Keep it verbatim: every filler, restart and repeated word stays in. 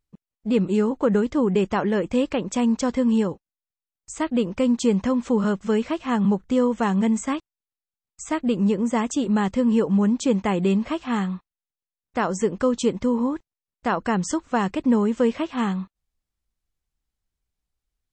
Điểm yếu của đối thủ để tạo lợi thế cạnh tranh cho thương hiệu. Xác định kênh truyền thông phù hợp với khách hàng mục tiêu và ngân sách. Xác định những giá trị mà thương hiệu muốn truyền tải đến khách hàng. Tạo dựng câu chuyện thu hút. Tạo cảm xúc và kết nối với khách hàng.